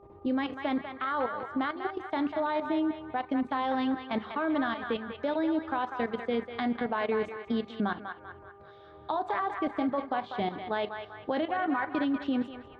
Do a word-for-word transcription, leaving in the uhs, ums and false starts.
You might spend hours manually centralizing, reconciling, and harmonizing billing across services and providers each month. All to ask a simple question like, what did our marketing team's